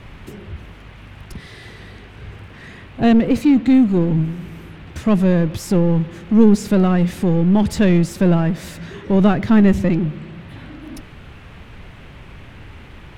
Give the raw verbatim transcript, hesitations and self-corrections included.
Um, if you Google proverbs or rules for life or mottos for life or that kind of thing,